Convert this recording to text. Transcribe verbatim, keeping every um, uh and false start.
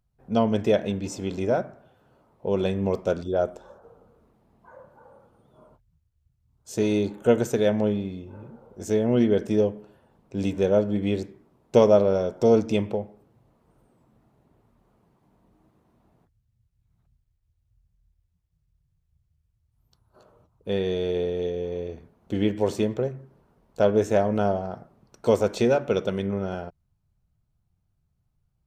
No, mentira, invisibilidad o la inmortalidad. Sí, creo que sería muy, sería muy divertido literal vivir toda la- todo el tiempo. eh, vivir por siempre. Tal vez sea una cosa chida, pero también una...